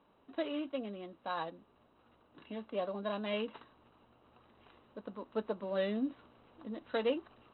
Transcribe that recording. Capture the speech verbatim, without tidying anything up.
put anything in the inside. Here's the other one that I made with the with the balloons. Isn't it pretty?